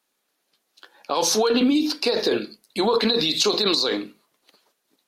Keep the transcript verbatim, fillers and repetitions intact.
Ɣef walim i t-kkaten, iwakken ad yettu timẓin.